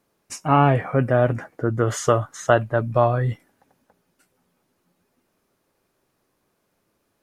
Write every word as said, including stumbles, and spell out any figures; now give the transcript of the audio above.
"Aye, who dared to do so?" said the boy.